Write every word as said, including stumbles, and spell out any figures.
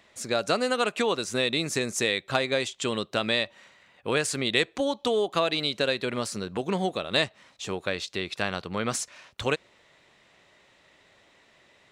ですが、残念ながら今日はですね、林先生海外出張のためお休み、レポートを代わりにいただいておりますので、僕の方からね紹介していきたいなと思います。トレ